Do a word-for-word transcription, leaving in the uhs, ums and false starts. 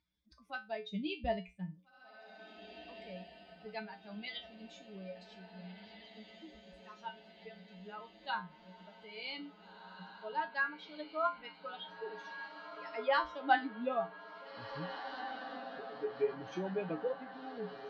תקופת בית שני באלכסנדריה. אוקיי, וגם אתה אומר איך יודעים שהוא עשיר, אז ככה המחבר קיבלה אותם, את בתיהם, את כל האדם אשר לכוח ואת כל הרכוש. היה שם מה לבלוע. ומשה אומר, בזאת ידעו